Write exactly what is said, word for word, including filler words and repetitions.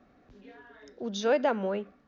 у джой домой